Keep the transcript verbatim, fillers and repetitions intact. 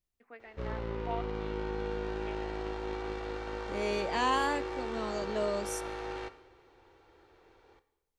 juega en la hockey. Eh, ah, como los